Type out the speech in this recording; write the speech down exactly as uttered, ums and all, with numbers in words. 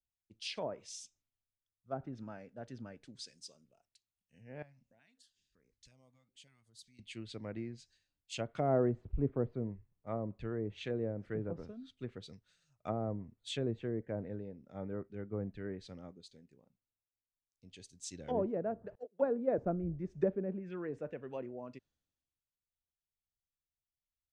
a choice. That is my that is my two cents on that. Yeah. Right? Great. Time I'll go shout out for speed through some of these. Shakari Splifferson, um, Teray, Shelly and Fraser. Splifferson. Um, Shelly, Sherika, and Elaine, um, they're they're going to race on August twenty-first. Interested to see that. Oh, race? yeah, that well, yes. I mean, this definitely is a race that everybody wanted.